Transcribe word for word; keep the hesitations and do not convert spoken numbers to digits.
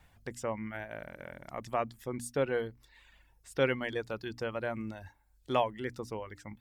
liksom, eh, att vi hade fått en större, större möjlighet att utöva den eh, lagligt och så liksom.